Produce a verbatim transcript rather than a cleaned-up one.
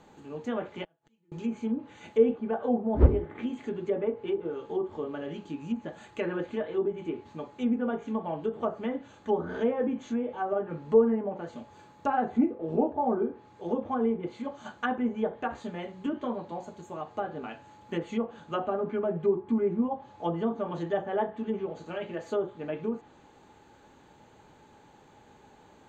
Donc ça va créer un pic de glycémie et qui va augmenter les risques de diabète et euh, autres maladies qui existent, cardiovasculaires et obésité. Donc évite au maximum pendant deux trois semaines pour réhabituer à avoir une bonne alimentation. Par la suite, reprends-le, reprends-les bien sûr, un plaisir par semaine, de temps en temps, ça ne te fera pas de mal. Bien sûr, va pas non plus au McDo tous les jours en disant que tu vas manger de la salade tous les jours. On sait très bien que la sauce des McDo,